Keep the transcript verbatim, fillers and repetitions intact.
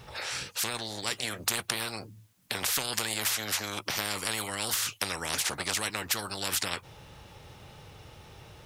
So that'll let you dip in and solve any issues you have anywhere else in the roster, because right now Jordan Love's not